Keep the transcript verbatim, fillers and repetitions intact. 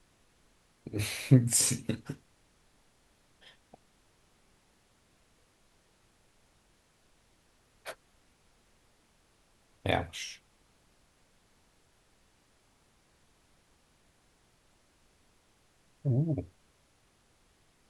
Sí. Veamos. Uh,